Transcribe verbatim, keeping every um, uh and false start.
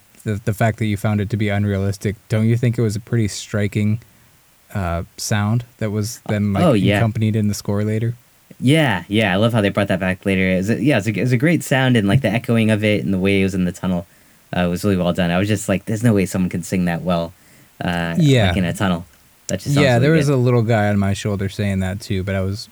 the the fact that you found it to be unrealistic, don't you think it was a pretty striking uh, sound that was then like oh, yeah. accompanied in the score later? Yeah, yeah, I love how they brought that back later. It was a, yeah, it was, a, it was a great sound, and like the echoing of it and the way it was in the tunnel uh, was really well done. I was just like, there's no way someone can sing that well uh, yeah. like in a tunnel. That just sounds yeah, really there was good. A little guy on my shoulder saying that too, but I was